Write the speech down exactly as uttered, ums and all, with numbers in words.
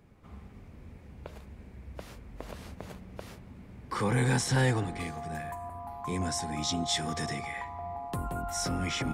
これが最後の警告だ。今すぐ一日を出ていけ。その日も